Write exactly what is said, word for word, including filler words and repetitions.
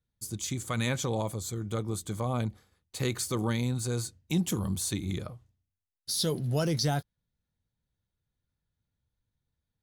The chief financial officer, Douglas Devine, takes the reins as interim C E O. So what exactly?